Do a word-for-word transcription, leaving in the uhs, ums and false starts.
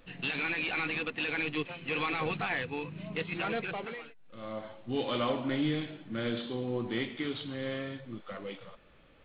लगाने की अनाधिकृत बत्ती लगाने का जो जुर्माना होता है वो वो अलाउड नहीं है। मैं इसको देख के उसमें कार्रवाई करा